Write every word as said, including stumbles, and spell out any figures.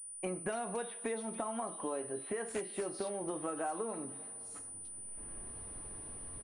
Então eu vou te perguntar uma coisa. Você assistiu o Túmulo dos Vagalumes?